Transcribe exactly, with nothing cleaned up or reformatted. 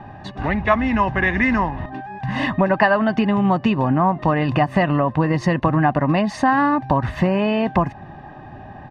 Buen camino, peregrino. Bueno, cada uno tiene un motivo, ¿no?, por el que hacerlo. Puede ser por una promesa, por fe, por